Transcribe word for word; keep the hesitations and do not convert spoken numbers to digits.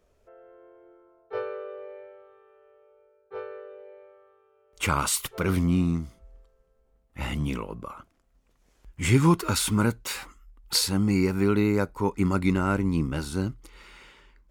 Část první. Hniloba. Život a smrt se mi jevily jako imaginární meze,